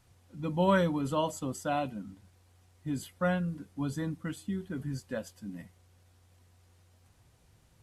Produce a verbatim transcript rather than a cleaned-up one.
The boy was also saddened. His friend was in pursuit of his destiny.